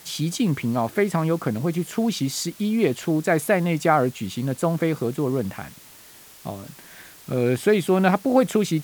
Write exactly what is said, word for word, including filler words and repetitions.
习近平啊，非常有可能会去出席十一月初在塞内加尔举行的中非合作论坛，哦，呃，所以说呢，他不会出席